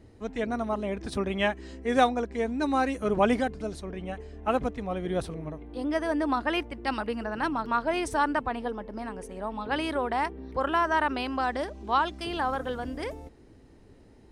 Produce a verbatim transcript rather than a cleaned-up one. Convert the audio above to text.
பற்றி என்னென்ன மாதிரிலாம் எடுத்து சொல்கிறீங்க, இது அவங்களுக்கு எந்த மாதிரி ஒரு வழிகாட்டுதல் சொல்கிறீங்க, அதை பற்றி முதல்ல விரிவாக சொல்லுங்கள் மேடம். எங்கது வந்து மகளிர் திட்டம் அப்படிங்கிறதுனா மகளிர் சார்ந்த பணிகள் மட்டுமே நாங்கள் செய்கிறோம். மகளிரோட பொருளாதார மேம்பாடு, வாழ்க்கையில் அவர்கள் வந்து